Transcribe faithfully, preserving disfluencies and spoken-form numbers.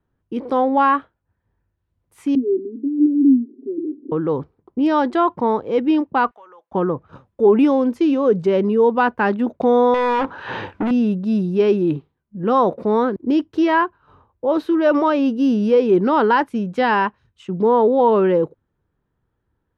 Ìtàn wa ti òní dá lórí kọ̀lọ̀kọ̀lọ̀. Ní ọjọ́ kan, ebi ń pa kọ̀lọ̀kọ̀lọ̀, kò rí ohun tí yóò jẹ ni ó bá tajú kán rí igi ìyeyè lọ́ọ̀ọ́kán. Ní kíá, ó súré mọ́ igi ìyeyè náà láti já a, ṣùgbọ́n ọwọ́ rẹ̀